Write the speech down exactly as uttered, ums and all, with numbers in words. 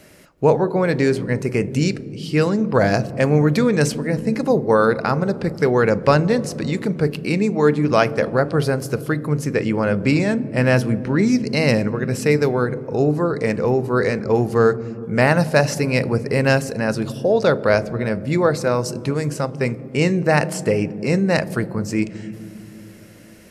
What we're going to do is we're going to take a deep healing breath, and when we're doing this, we're going to think of a word. I'm going to pick the word abundance, but you can pick any word you like that represents the frequency that you want to be in. And as we breathe in, we're going to say the word over and over and over, manifesting it within us. And as we hold our breath, we're going to view ourselves doing something in that state, in that frequency.